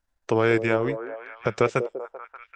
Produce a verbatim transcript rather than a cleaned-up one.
طبيعية دي أوي. فأنت مثلا